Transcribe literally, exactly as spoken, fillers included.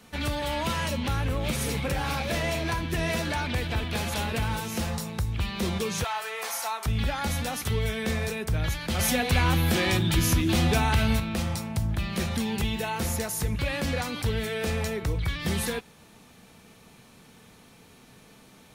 No, hermano, siempre adelante, la meta alcanzarás. Cuando llaves abrirás las puertas hacia la felicidad. Que tu vida sea siempre un gran juego.